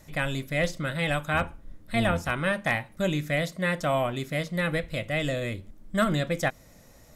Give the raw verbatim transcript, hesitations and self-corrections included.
มีการ refresh มาให้แล้วครับให้เราสามารถแตะเพื่อ refresh หน้าจอ refresh หน้าเว็บเพจได้เลยนอกเหนือไปจาก